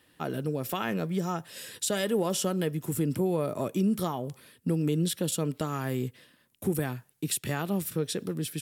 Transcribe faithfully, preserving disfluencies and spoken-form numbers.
eller nogle erfaringer, vi har, så er det jo også sådan, at vi kunne finde på at, at inddrage nogle mennesker, som der øh, kunne være eksperter, for eksempel hvis vi